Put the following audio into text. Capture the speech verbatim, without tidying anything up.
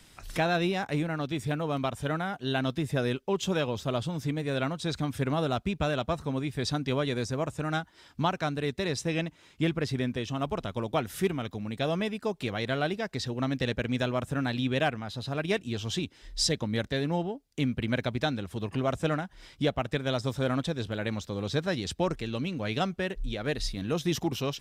Cada día hay una noticia nueva en Barcelona. La noticia del ocho de agosto a las once y media de la noche es que han firmado la pipa de la paz, como dice Santi Ovalle desde Barcelona, Marc-André Ter Stegen y el presidente Joan Laporta, con lo cual firma el comunicado médico que va a ir a la Liga, que seguramente le permita al Barcelona liberar masa salarial y eso sí, se convierte de nuevo en primer capitán del F C Barcelona y a partir de las doce de la noche desvelaremos todos los detalles, porque el domingo hay Gamper y a ver si en los discursos